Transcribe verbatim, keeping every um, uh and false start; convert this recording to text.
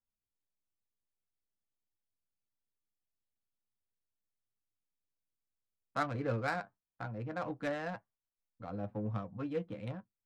Tao nghĩ được á, tao nghĩ cái đó ok á, gọi là phù hợp với giới trẻ.